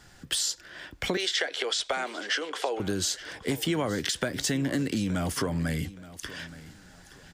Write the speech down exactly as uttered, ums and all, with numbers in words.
Please check your spam and junk folders if you are expecting an email from me.